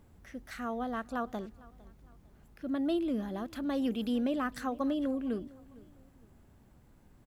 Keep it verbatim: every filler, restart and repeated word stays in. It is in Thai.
คือเขาอะรักเราแต่คือมันไม่เหลือแล้วทำไมอยู่ดีๆไม่รักเขาก็ไม่รู้หรือ